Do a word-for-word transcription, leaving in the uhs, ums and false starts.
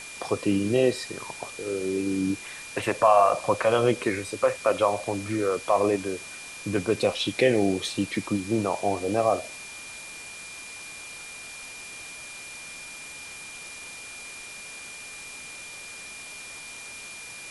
protéinée, c'est euh, et c'est pas trop calorique. Je sais pas si tu as déjà entendu euh, parler de, de butter chicken ou si tu cuisines en, en général.